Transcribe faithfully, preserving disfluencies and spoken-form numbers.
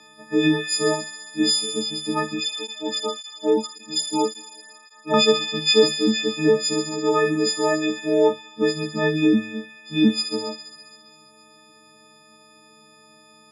Лица, если систематически вкусно, русский истории. Наше предшественники лекции говорили с вами о возникновении Киевского